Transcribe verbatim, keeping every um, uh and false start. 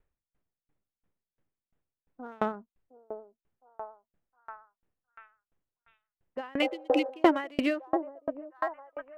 हाँ। गाने का मतलब कि हमारी जो